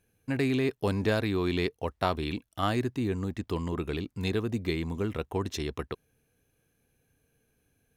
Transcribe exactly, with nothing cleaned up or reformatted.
കാനഡയിലെ ഒൻറ്റാറിയോയിലെ ഒട്ടാവയിൽ ആയിരത്തി എണ്ണൂറ്റി തൊണ്ണൂറുകളിൽ നിരവധി ഗെയിമുകൾ റെക്കോർഡ് ചെയ്യപ്പെട്ടു.